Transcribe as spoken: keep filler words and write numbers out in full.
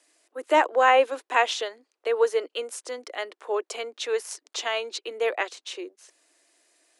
With that wave of passion, there was an instant and portentous change in their attitudes.